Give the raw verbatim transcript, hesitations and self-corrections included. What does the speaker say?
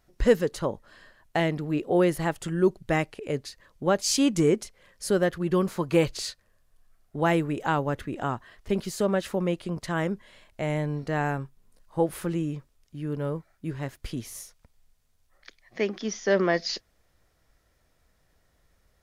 pivotal. And we always have to look back at what she did so that we don't forget why we are what we are. Thank you so much for making time. And um, hopefully, you know, you have peace. Thank you so much.